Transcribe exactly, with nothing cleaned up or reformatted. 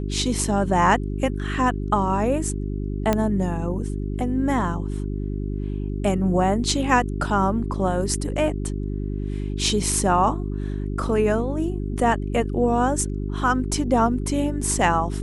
She saw that it had eyes and a nose and mouth. And when she had come close to it, she saw clearly that it was Humpty Dumpty himself.